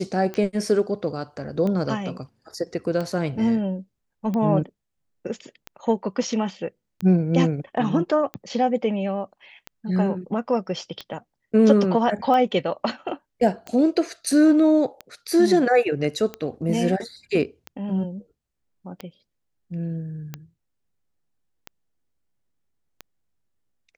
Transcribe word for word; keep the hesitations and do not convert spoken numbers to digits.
体験することがあったらどんなだっはい。たか聞かせてくださいうね。ん。もう、うん。うす報告します。うんいや、うんうん。本当調べてみよう。なんか、うん。ワクワクしてきた。ちょっとうん。怖い、あ、怖いけど。いや、ほんと普通の、普通じゃうん。ないよね。ちょっと珍ね。しい。うん。うん。そうです。うん。